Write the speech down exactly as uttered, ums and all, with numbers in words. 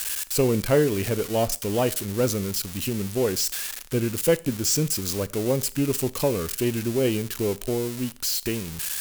So entirely had it lost the life and resonance of the human voice that it affected the senses like a once beautiful color faded away into a poor weak stain.